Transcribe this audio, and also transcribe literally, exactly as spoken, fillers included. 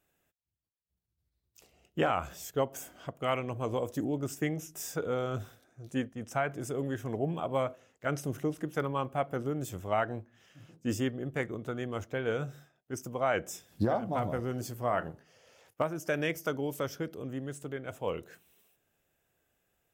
Ja, ich glaube, ich habe gerade noch mal so auf die Uhr gesfinkt. Äh, die, die Zeit ist irgendwie schon rum, aber ganz zum Schluss gibt es ja noch mal ein paar persönliche Fragen, die ich jedem Impact-Unternehmer stelle. Bist du bereit? Ja, ein paar persönliche Fragen. Was ist dein nächster großer Schritt und wie misst du den Erfolg?